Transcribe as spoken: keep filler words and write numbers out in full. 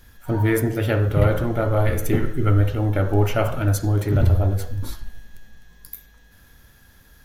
Von wesentlicher Bedeutung dabei ist die Übermittlung der Botschaft eines Multilateralismus.